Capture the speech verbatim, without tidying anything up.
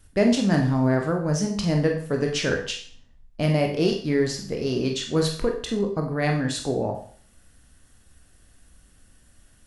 Benjamin, however, was intended for the church, and at eight years of age was put to a grammar school.